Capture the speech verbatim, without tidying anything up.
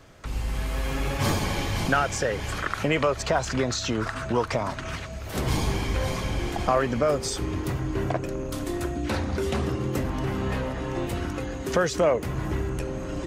Not safe. Any votes cast against you will count. I'll read the votes. First vote,